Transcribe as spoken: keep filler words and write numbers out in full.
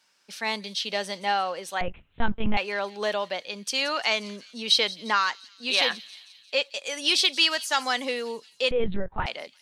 friend and she doesn't know is like something that you're a little bit into, and you should not, you yeah. should, it, it, you should be with someone who it is requited.